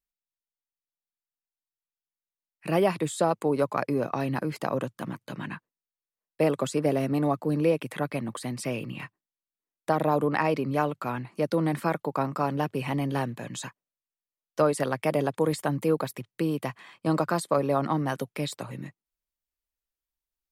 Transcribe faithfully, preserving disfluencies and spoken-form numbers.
Räjähdys saapuu joka yö aina yhtä odottamattomana. Pelko sivelee minua kuin liekit rakennuksen seiniä. Tarraudun äidin jalkaan ja tunnen farkkukankaan läpi hänen lämpönsä. Toisella kädellä puristan tiukasti piitä, jonka kasvoille on ommeltu kestohymy.